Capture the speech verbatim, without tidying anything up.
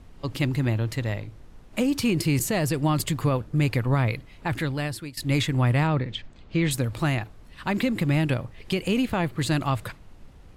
Kim Comando today. A T and T says it wants to, quote, make it right after last week's nationwide outage. Here's their plan. I'm Kim Comando. Get eighty-five percent off